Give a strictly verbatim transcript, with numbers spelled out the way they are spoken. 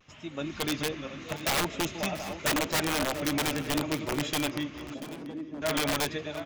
બંધ કરી છે આઉટસોર્સથી કર્મચારીઓને નોકરી મળે છે, જેનું કોઈ ભવિષ્ય નથી, મળે છે।